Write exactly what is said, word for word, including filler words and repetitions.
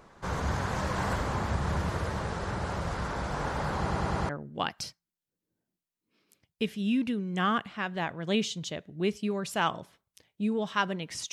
Or what? If you do not have that relationship with yourself, you will have an extreme